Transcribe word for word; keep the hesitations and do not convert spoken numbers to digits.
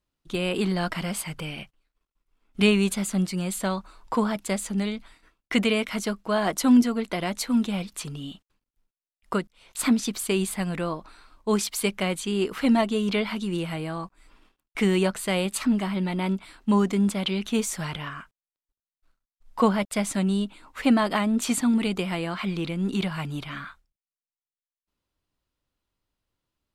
게 일러 가라사대 레위 자손 중에서 고핫 자손을 그들의 가족과 종족을 따라 총계할지니 곧 삼십 세 이상으로 오십 세까지 회막의 일을 하기 위하여 그 역사에 참가할 만한 모든 자를 계수하라. 고핫 자손이 회막 안 지성물에 대하여 할 일은 이러하니라.